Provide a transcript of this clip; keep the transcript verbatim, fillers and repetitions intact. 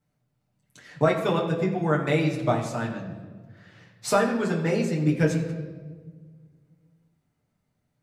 Like Philip, the people were amazed by Simon. Simon was amazing because he